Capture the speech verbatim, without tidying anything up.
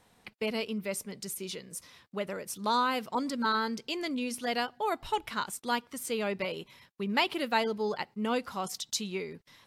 better investment decisions, whether it's live, on demand, in the newsletter, or a podcast like the C O B. We make it available at no cost to you.